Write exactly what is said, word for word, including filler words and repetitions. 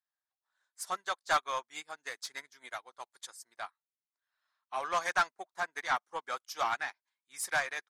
선적 작업이 현재 진행 중이라고 덧붙였습니다. 아울러 해당 폭탄들이 앞으로 몇 주 안에 이스라엘에